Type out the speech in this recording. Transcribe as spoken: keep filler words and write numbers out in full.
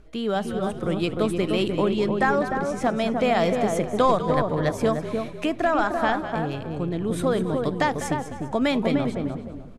unos proyectos de ley orientados precisamente a este sector de la población que trabaja eh, con el uso del mototaxi. Coméntenos.